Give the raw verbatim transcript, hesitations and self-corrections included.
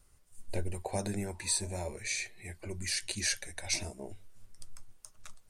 "Tak dokładnie opisywałeś, jak lubisz kiszkę kaszaną."